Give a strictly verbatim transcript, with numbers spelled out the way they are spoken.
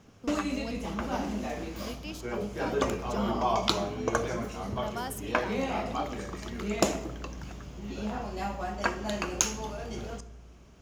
British ಅಧಿಕಾರಿ John ಪ್ರವಾಸಿಯಾಗಿದ್ದರು.